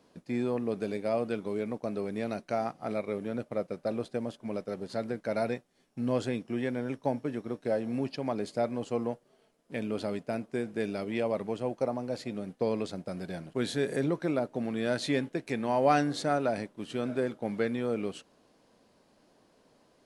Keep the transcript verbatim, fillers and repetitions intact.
los delegados del gobierno cuando venían acá a las reuniones para tratar los temas como la transversal del Carare, no se incluyen en el COMPES. Yo creo que hay mucho malestar no solo en los habitantes de la vía Barbosa-Bucaramanga, sino en todos los santandereanos. Pues eh, es lo que la comunidad siente, que no avanza la ejecución del convenio de los